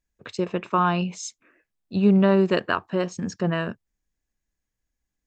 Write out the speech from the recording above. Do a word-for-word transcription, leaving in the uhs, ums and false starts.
advice, you know that that person's going to